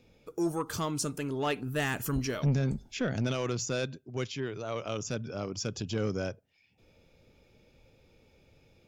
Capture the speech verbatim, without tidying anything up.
overcome something like that from Joe. And then sure, and then I would have said, "What's your?" I would, I would have said, I would have said to Joe that